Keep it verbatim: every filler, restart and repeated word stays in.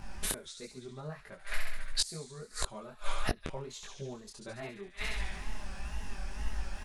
Stick was a Malacca, silver at the collar, had polished horn as to the handle.